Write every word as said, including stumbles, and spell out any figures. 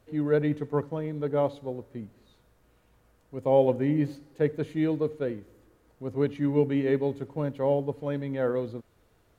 you ready to proclaim the gospel of peace. With all of these, take the shield of faith, with which you will be able to quench all the flaming arrows of